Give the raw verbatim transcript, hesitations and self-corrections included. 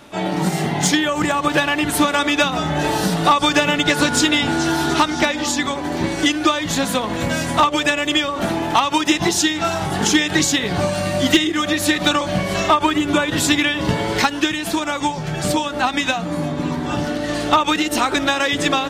주여, 우리 아버지 하나님 소원합니다. 아버지 하나님께서 친히 함께해 주시고 인도해 주셔서 아버지 하나님이여, 아버지의 뜻이, 주의 뜻이 이제 이루어질 수 있도록 아버지 인도해 주시기를 간절히 소원하고 소원합니다. 아버지, 작은 나라이지만